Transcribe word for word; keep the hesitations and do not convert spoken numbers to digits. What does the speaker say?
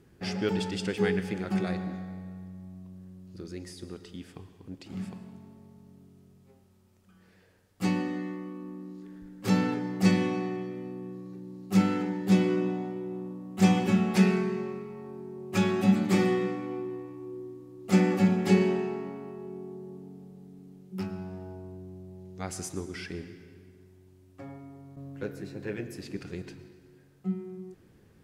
Spür dich dich durch meine Finger gleiten. So sinkst du nur tiefer und tiefer. Was ist nur geschehen? Plötzlich hat der Wind sich gedreht.